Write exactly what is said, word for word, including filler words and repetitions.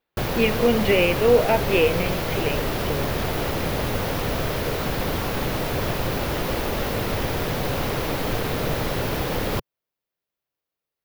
Il congedo avviene in silenzio.